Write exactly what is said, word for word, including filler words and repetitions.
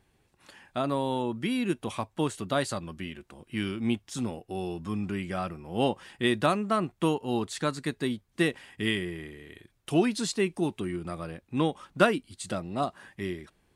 あのビールと発泡酒とだいさんのビールというみっつの分類があるのを、えー、だんだんと近づけていって、えー、統一していこうという流れのだいいちだんが、えー